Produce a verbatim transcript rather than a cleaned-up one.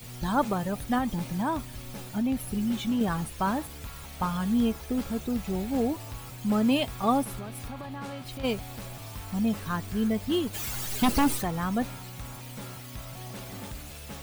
બધા બરફના ઢગલા અને ફ્રીજની આસપાસ પાણી એકઠું થતું જોવું મને અસ્વસ્થ બનાવે છે. મને ખાતરી નથી કે તે સલામત